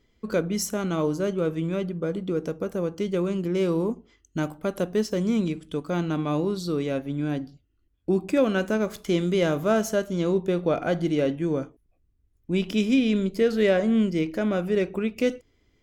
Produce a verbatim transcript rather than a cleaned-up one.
kabisa na wauzaji wa vinywaji baridi watapata wateja wengi leo na kupata pesa nyingi kutokana na mauzo ya vinywaji. Ukiwa unataka kutembea, vaa shati nyeupe kwa ajili ya jua. Wiki hii michezo ya nje kama vile cricket,